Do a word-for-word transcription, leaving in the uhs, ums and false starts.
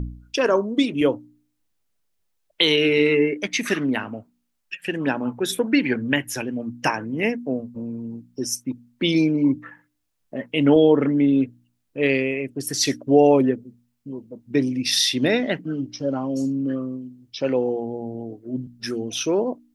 c'era un bivio e, e ci fermiamo. Ci fermiamo in questo bivio in mezzo alle montagne con questi pini eh, enormi, eh, queste sequoie bellissime, e c'era un cielo uggioso